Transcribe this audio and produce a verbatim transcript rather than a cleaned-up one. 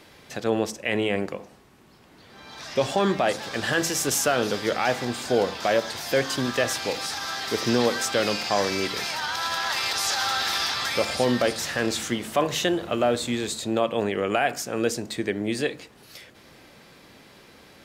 at almost any angle. The Hornbike enhances the sound of your iPhone four by up to thirteen decibels with no external power needed. The Hornbike's hands-free function allows users to not only relax and listen to their music,